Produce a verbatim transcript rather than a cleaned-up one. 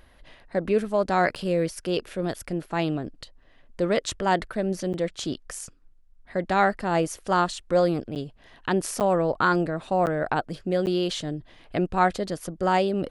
Her beautiful dark hair escaped from its confinement. The rich blood crimsoned her cheeks. Her dark eyes flashed brilliantly, and sorrow, anger, horror at the humiliation imparted a sublime